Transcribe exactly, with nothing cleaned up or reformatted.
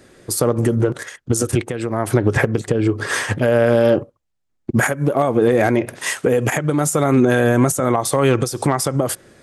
مكسرات جدا، بالذات الكاجو، انا عارف انك بتحب الكاجو. أه بحب اه يعني بحب مثلا، آه، مثلا العصاير، بس تكون عصاير بقى